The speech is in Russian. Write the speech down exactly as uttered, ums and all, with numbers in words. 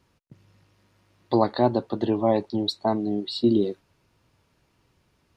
Блокада подрывает неустанные усилия.